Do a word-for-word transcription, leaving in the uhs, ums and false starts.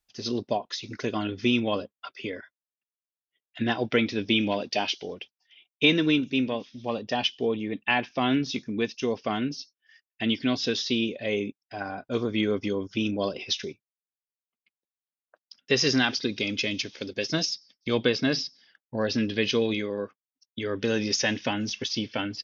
this little box, you can click on Veeam Wallet up here, and that will bring to the Veeam Wallet dashboard. In the Veeam Wallet dashboard, you can add funds, you can withdraw funds, and you can also see a uh, overview of your Veeam Wallet history. This is an absolute game changer for the business, your business, or as an individual, your your ability to send funds, receive funds.